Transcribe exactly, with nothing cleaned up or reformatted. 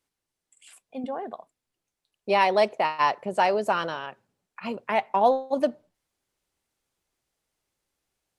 enjoyable. Yeah, I like that, because I was on a, I, I all of the